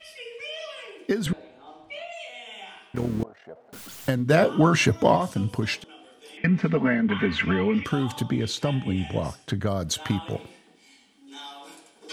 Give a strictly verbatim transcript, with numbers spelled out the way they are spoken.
Israel worship, and that worship often pushed into the land of Israel and proved to be a stumbling block to God's people.